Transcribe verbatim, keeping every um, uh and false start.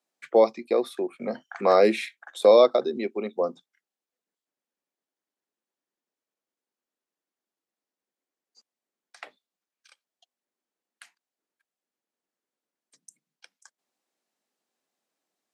esporte que é o surf, né? Mas só academia por enquanto.